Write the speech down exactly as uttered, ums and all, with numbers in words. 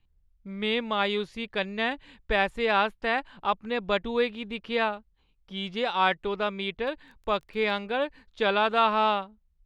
में मायूसी कन्नै पैसे आस्तै अपने बटुए गी दिक्खेआ की जे आटो दा मीटर पक्खे आंह्‌गर चला दा हा।